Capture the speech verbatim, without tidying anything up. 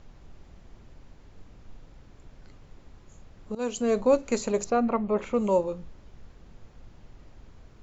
лыжные гонки с александром большуновым